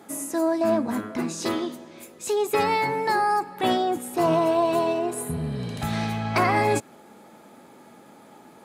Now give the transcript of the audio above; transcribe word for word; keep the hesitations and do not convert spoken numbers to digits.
それ私自然のプリンセス。